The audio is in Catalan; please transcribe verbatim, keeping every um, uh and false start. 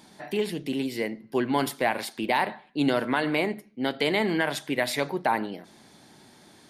Els rèptils utilitzen pulmons per a respirar i normalment no tenen una respiració cutània.